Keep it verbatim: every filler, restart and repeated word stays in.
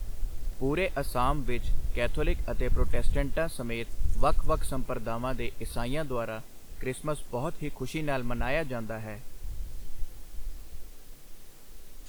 ਪੂਰੇ ਅਸਾਮ ਵਿੱਚ ਕੈਥੋਲਿਕ ਅਤੇ ਪ੍ਰੋਟੈਸਟੈਂਟਾਂ ਸਮੇਤ ਵੱਖ ਵੱਖ ਸੰਪਰਦਾਵਾਂ ਦੇ ਈਸਾਈਆਂ ਦੁਆਰਾ ਕ੍ਰਿਸਮਸ ਬਹੁਤ ਹੀ ਖੁਸ਼ੀ ਨਾਲ ਮਨਾਇਆ ਜਾਂਦਾ ਹੈ।